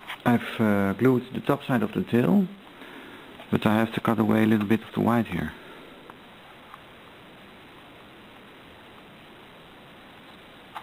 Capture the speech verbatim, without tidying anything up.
I've uh, glued the top side of the tail, but I have to cut away a little bit of the white here.